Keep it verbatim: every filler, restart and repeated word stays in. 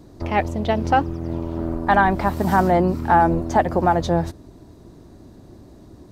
Karen Syngenta. And I'm Catherine Hamlin, um, Technical Manager.